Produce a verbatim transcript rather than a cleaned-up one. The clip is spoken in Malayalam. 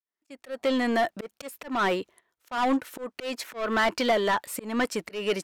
ചിത്രത്തിൽ നിന്ന് വ്യത്യസ്തമായി ഫൗണ്ട് ഫുട്ടേജ് ഫോർമാറ്റിലല്ല സിനിമ ചിത്രീകരിച്ചത്.